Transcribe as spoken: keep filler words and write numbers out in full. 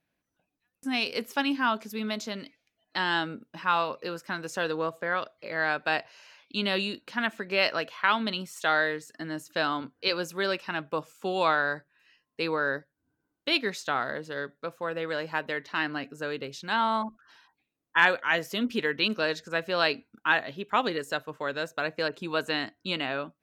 It's funny how, because we mentioned um, how it was kind of the start of the Will Ferrell era, but you know, you kind of forget like how many stars in this film. It was really kind of before they were bigger stars or before they really had their time, like Zooey Deschanel. I, I assume Peter Dinklage, because I feel like I, he probably did stuff before this, but I feel like he wasn't, you know,